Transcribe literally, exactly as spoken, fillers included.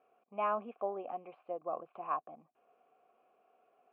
Now he fully understood what was to happen.